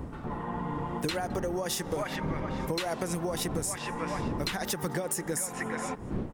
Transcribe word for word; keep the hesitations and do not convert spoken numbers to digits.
The rapper, the worshipper, for rappers and worshippers, a patch of for God seekers.